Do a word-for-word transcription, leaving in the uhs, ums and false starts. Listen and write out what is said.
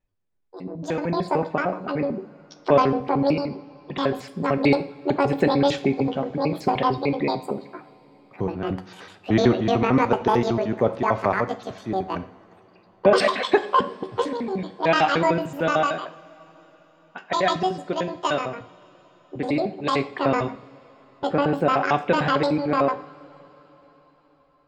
In Germany, so far, I mean, for, for me, it has not been because it's an English-speaking company, so it has been really good. Good, and so you, you remember the day you, you got the offer, how did you feel then? Yeah, I was, uh, I, I just couldn't uh, believe, like, uh, because uh, after having uh,